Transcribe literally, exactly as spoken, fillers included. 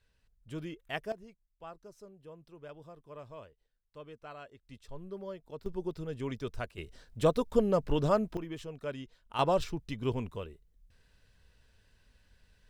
যদি একাধিক পারকাসন যন্ত্র ব্যবহার করা হয়, তবে তারা একটি ছন্দময় কথোপকথনে জড়িত থাকে, যতক্ষণ না প্রধান পরিবেশনকারী আবার সুরটি গ্রহণ করে।